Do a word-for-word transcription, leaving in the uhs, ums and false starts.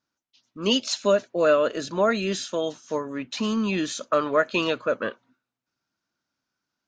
Neatsfoot oil is more useful for routine use on working equipment.